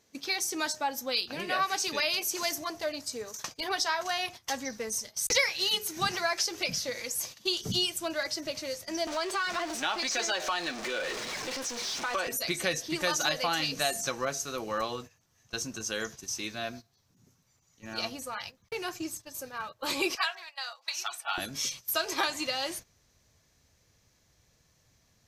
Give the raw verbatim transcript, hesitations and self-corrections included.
He cares too much about his weight. You don't know how much he weighs? He weighs one thirty-two. You know how much I weigh? None of your business. Mister eats One Direction pictures. He eats One Direction pictures. And then one time I had this Not picture. Not because I find them good. Because he finds but them sexy. Because, because I find that the rest of the world doesn't deserve to see them. You know? Yeah, he's lying. I don't know if he spits them out. Like, I don't even know. Sometimes. Sometimes he does.